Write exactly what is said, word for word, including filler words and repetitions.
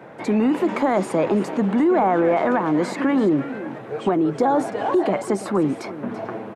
to move the cursor into the blue area around the screen. When he does, he gets a sweet.